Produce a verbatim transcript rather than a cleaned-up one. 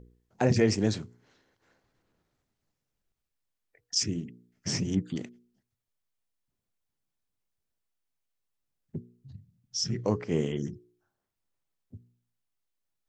Alex, el silencio. Sí, sí, bien. Sí, ok.